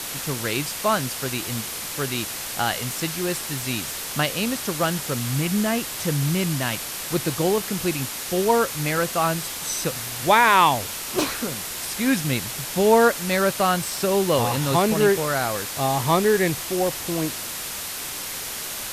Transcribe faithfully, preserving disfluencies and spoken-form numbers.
to raise funds for the in, for the uh, insidious disease. My aim is to run from midnight to midnight with the goal of completing four marathons. So- wow. Excuse me. Four marathons solo in those twenty-four hours. one hundred four point